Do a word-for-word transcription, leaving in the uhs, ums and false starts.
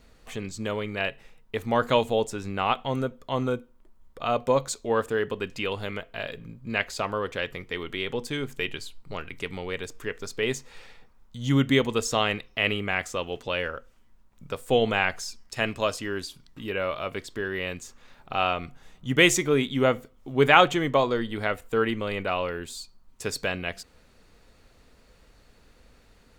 options, knowing that if Markelle Fultz is not on the on the uh, books, or if they're able to deal him uh, next summer, which I think they would be able to if they just wanted to give him away to free up the space, you would be able to sign any max level player, the full max, ten plus years, you know, of experience. Um, you basically, you have, without Jimmy Butler, you have thirty million dollars to spend next.